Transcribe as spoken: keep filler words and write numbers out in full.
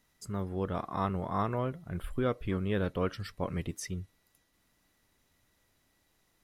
Vorsitzender wurde Arno Arnold, ein früher Pionier der deutschen Sportmedizin.